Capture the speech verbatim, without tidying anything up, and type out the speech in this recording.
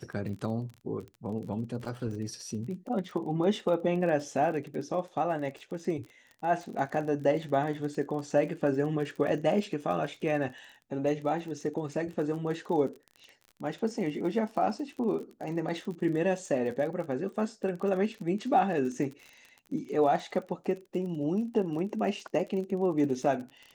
cara. Então, pô, vamos, vamos tentar fazer isso sim. Então, tipo, o Muscle Up é engraçado que o pessoal fala, né? Que, tipo assim, ah, se a cada dez barras você consegue fazer um Muscle Up. É dez que fala? Acho que é, né? A cada dez barras você consegue fazer um Muscle Up. Mas, tipo assim, eu eu já faço, tipo, ainda mais, tipo, primeira série. Eu pego pra fazer, eu faço tranquilamente vinte barras, assim. E eu acho que é porque tem muita, muito mais técnica envolvida, sabe?